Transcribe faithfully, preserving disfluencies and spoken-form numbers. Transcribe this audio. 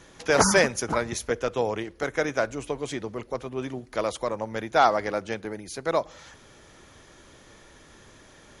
assenze tra gli spettatori, per carità, giusto così, dopo il quattro due di Lucca la squadra non meritava che la gente venisse, però